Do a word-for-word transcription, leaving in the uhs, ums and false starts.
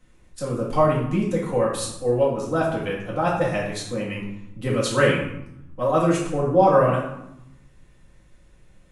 So the party beat the corpse, or what was left of it, about the head, exclaiming, "Give us rain," while others poured water on it